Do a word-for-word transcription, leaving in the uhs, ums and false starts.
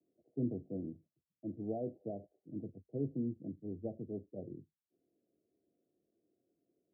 simple things, and to widespread interpretations and philosophical studies.